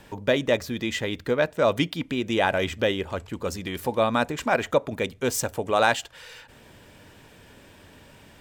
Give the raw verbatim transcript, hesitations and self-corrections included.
beidegződéseit követve a Wikipédiára is beírhatjuk az idő fogalmát, és már is kapunk egy összefoglalást.